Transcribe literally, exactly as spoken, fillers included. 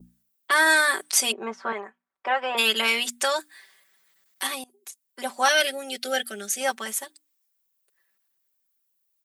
Ah, sí, me suena. Creo que lo he visto. Ay, ¿lo jugaba algún youtuber conocido, puede ser?